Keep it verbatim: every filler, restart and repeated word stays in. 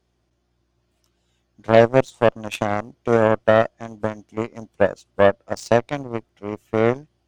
Drivers for Nissan, Toyota, and Bentley impressed, but a second victory failed